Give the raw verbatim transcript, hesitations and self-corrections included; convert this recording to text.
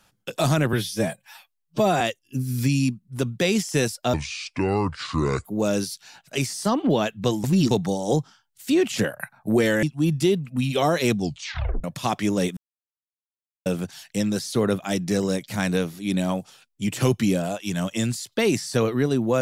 A hundred percent. But the the basis of Star Trek was a somewhat believable future where we did we are able to you know, populate of in this sort of idyllic kind of, you know, utopia, you know, in space. So it really was